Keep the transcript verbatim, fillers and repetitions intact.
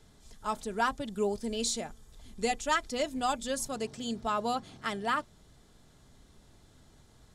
after rapid growth in Asia. They're attractive not just for their clean power and lack